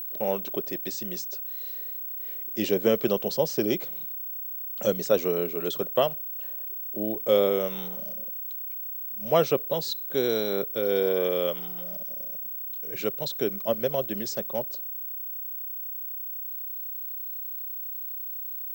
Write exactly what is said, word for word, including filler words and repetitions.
prends du côté pessimiste. Et je vais un peu dans ton sens, Cédric, euh, mais ça, je ne le souhaite pas. Où, euh, moi, je pense que, euh, je pense que même en deux mille cinquante,